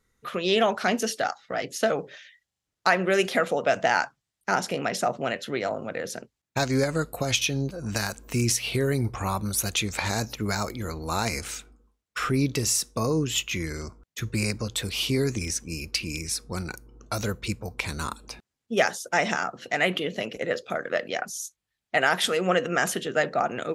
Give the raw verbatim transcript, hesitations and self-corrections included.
create all kinds of stuff, right? So I'm really careful about that, asking myself when it's real and what isn't. Have you ever questioned that these hearing problems that you've had throughout your life predisposed you to be able to hear these E Ts when other people cannot? Yes, I have. And I do think it is part of it, yes. And actually, one of the messages I've gotten over